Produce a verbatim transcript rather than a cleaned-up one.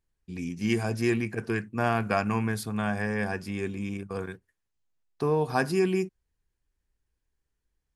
लीजिए हाजी अली का तो इतना गानों में सुना है, हाजी अली। और तो हाजी अली।